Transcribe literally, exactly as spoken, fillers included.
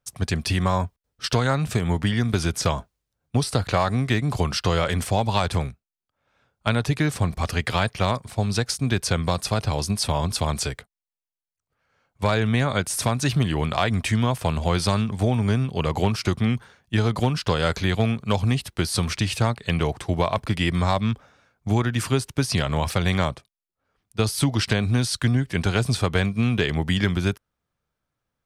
mit dem Thema Steuern für Immobilienbesitzer. Musterklagen gegen Grundsteuer in Vorbereitung. Ein Artikel von Patrick Reitler vom sechsten Dezember zweitausendzweiundzwanzig. Weil mehr als zwanzig Millionen Eigentümer von Häusern, Wohnungen oder Grundstücken ihre Grundsteuererklärung noch nicht bis zum Stichtag Ende Oktober abgegeben haben, wurde die Frist bis Januar verlängert. Das Zugeständnis genügt Interessensverbänden der Immobilienbesitzer